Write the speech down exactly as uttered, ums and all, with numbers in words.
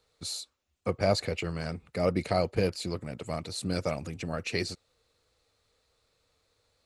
a pass catcher, man. Got to be Kyle Pitts. You're looking at Devonta Smith. I don't think Jamar Chase is.